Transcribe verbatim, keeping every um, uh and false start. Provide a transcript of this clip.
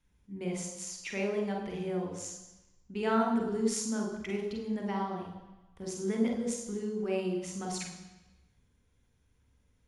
Mists trailing up the hills, beyond the blue smoke drifting in the valley, those limitless blue waves must